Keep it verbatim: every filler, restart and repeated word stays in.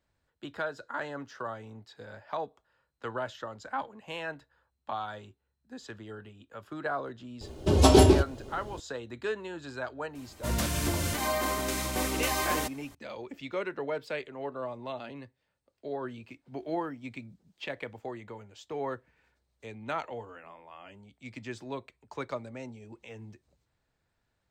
because I am trying to help the restaurants out in hand by the severity of food allergies. And I will say the good news is that Wendy's does have it is kind of unique though. If you go to their website and order online, or you could or you could check it before you go in the store and not order it online, you could just look, click on the menu, and